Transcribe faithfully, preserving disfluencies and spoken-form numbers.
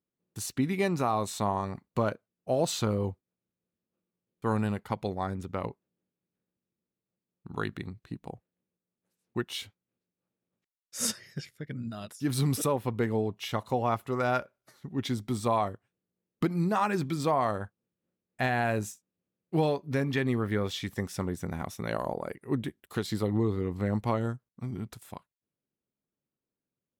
the Speedy Gonzalez song, but also throwing in a couple lines about raping people, which it's freaking nuts. Gives himself a big old chuckle after that, which is bizarre, but not as bizarre as, well, then Jenny reveals she thinks somebody's in the house and they are all like, Chrissy's like, what is it, a vampire? What the fuck?